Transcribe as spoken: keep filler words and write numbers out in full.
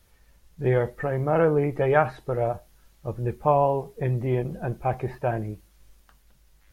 They are primarily diaspora of Nepal, Indian and Pakistani.